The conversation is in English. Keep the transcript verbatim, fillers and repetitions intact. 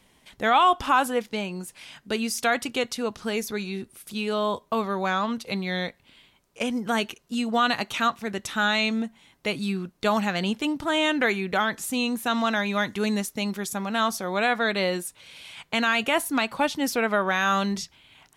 They're all positive things, but you start to get to a place where you feel overwhelmed and you're and like you want to account for the time that you don't have anything planned, or you aren't seeing someone, or you aren't doing this thing for someone else, or whatever it is. And I guess my question is sort of around